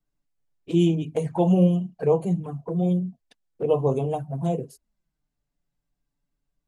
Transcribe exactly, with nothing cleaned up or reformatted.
Y es común, creo que es más común que lo jueguen las mujeres.